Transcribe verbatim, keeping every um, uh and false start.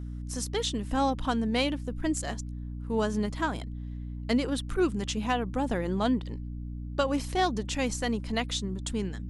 Suspicion fell upon the maid of the princess, who was an Italian, and it was proved that she had a brother in London. But we failed to trace any connection between them.